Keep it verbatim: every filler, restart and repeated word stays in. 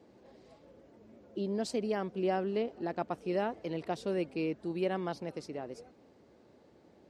y no sería ampliable la capacidad en el caso de que tuvieran más necesidades.